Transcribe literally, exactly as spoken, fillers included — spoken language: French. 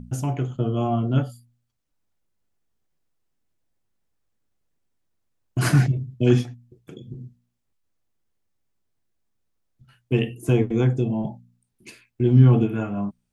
cent quatre-vingt-neuf. Oui, oui, c'est exactement le mur de Berlin.